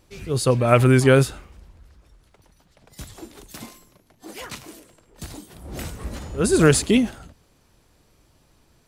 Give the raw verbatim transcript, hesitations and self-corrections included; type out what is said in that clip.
I feel so bad for these guys. This is risky.